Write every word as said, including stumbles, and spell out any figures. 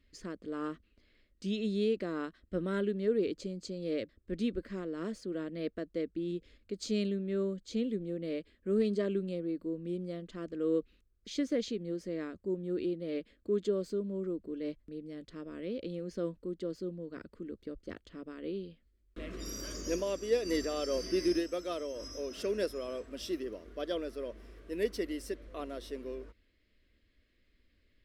စသလားဒီအရေးကဗမာလူမျိုးတွေအချင်းချင်းရဲ့ပဋိပက္ခလားဆိုတာနဲ့ပတ်သက်ပြီးကချင်လူမျိုးချင်းလူမျိုးနဲ့ရိုဟင်ဂျာလူငယ်တွေကိုမေးမြန်းထားသလိုရှစ်ဆက်ရှိမျိုးဆက်ကကိုမျိုးအေးနဲ့ကိုကျော်စိုးမိုးတို့ကိုလည်းမေးမြန်းထားပါတယ်အရင်ဆုံးကိုကျော်စိုးမိုးကအခုလိုပြောပြထားပါတယ်မြန်မာပြည်ရဲ့အနေအထားကတော့ပြည်သူတွေဘက်ကတော့ဟိုရှုံးနေဆိုတာတော့မရှိသေးပါဘူး။ဘာကြောင့်လဲဆိုတော့ယနေ့ချိန်ထိစစ်အာဏာရှင်ကို